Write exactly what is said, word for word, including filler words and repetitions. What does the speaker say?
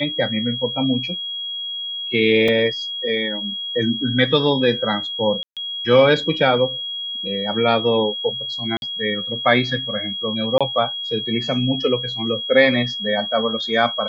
que a mí me importa mucho, que es eh, el, el método de transporte. Yo he escuchado, he hablado con personas de otros países, por ejemplo en Europa, se utilizan mucho lo que son los trenes de alta velocidad para